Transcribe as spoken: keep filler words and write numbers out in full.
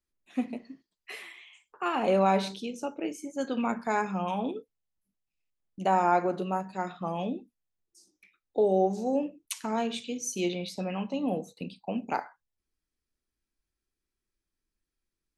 Ah, eu acho que só precisa do macarrão, da água do macarrão, ovo. Ai, esqueci, a gente também não tem ovo, tem que comprar.